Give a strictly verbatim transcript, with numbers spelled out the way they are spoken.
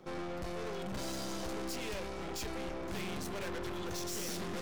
Chia, chippy, beans, whatever, delicious.